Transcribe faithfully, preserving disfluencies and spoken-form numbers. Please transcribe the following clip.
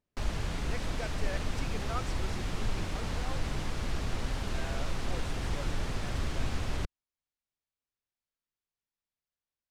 Next we got uh, Tegan Knox versus Ruby Huntwell. Uh, of course, this was